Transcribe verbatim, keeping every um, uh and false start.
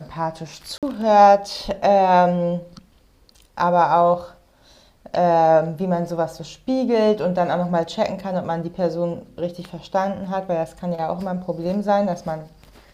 empathisch zuhört, ähm, aber auch, ähm, wie man sowas so spiegelt und dann auch nochmal checken kann, ob man die Person richtig verstanden hat, weil das kann ja auch immer ein Problem sein, dass man